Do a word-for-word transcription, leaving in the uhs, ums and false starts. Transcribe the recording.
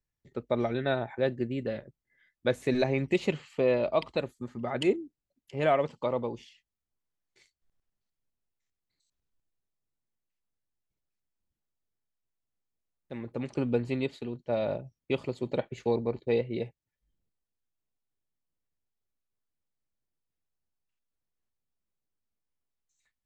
تطلع لنا حاجات جديدة يعني. بس اللي هينتشر في اكتر في في بعدين هي العربيات الكهرباء وش. لما انت ممكن البنزين يفصل وانت يخلص وانت رايح مشوار برضه، هي هي.